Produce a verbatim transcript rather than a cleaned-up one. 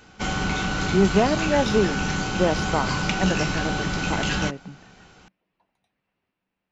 Wir werden ja sehen, wer es war. Ende Referendum zu veranstalten.